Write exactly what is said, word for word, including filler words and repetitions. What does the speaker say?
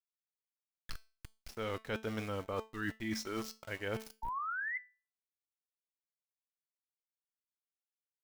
So cut them into about three pieces, I guess.